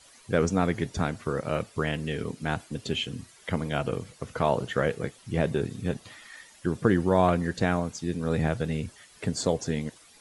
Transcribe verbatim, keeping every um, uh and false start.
that was not a good time for a brand new mathematician coming out of, of college, right? Like you had to, you had, you were pretty raw in your talents. You didn't really have any consulting